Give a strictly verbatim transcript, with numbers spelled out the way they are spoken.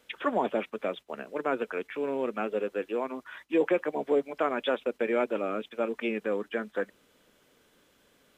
Frumos, aș putea spune. Urmează Crăciunul, urmează Revelionul. Eu cred că mă voi muta în această perioadă la Spitalul Clinic de Urgență